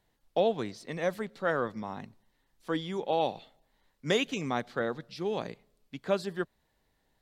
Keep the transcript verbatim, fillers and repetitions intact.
always in every prayer of mine for you all, making my prayer with joy because of your